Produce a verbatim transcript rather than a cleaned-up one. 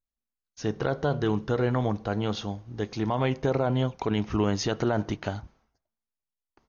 Se trata de un terreno montañoso, de clima mediterráneo con influencia atlántica.